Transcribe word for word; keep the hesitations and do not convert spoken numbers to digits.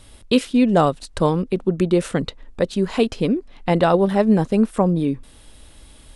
If you loved Tom, it would be different, but you hate him, and I will have nothing from you.